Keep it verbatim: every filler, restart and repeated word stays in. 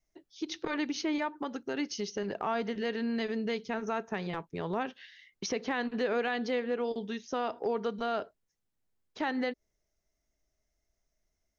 Hiç böyle bir şey yapmadıkları için işte ailelerinin evindeyken zaten yapmıyorlar. İşte kendi öğrenci evleri olduysa orada da kendileri